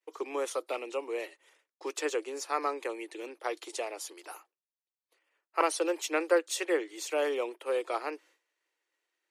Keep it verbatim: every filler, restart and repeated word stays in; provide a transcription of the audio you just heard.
근무했었다는 점 외에 구체적인 사망 경위 등은 밝히지 않았습니다. 하마스는 지난달 칠일 이스라엘 영토에 가한